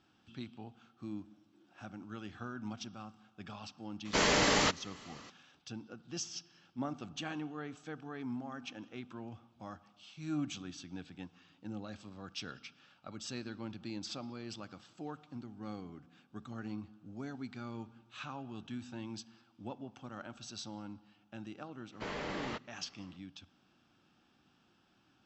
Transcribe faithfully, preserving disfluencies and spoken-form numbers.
people who haven't really heard much about the gospel and Jesus and so forth. To, uh, this month of January, February, March, and April are hugely significant in the life of our church. I would say they're going to be in some ways like a fork in the road regarding where we go, how we'll do things, what we'll put our emphasis on, and the elders are really asking you to